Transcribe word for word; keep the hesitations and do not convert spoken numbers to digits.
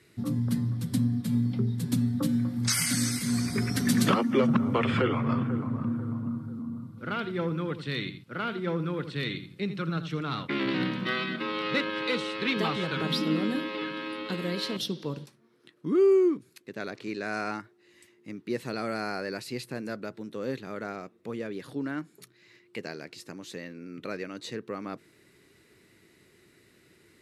Staatsblok Barcelona. Radio Noordzee, Radio Noordzee, internationaal. Dit is Dreammaster. Staatsblok Barcelona agradece el support. Uh, ¿Qué tal? Aquí la empieza la hora de la siesta en dabla punto es, la hora polla viejuna. ¿Qué tal? Aquí estamos en Radio Noche, el programa